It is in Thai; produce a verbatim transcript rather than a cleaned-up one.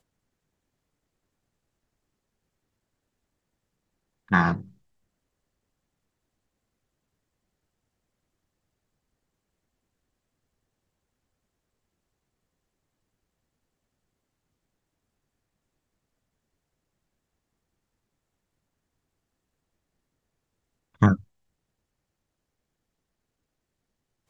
ครับครับ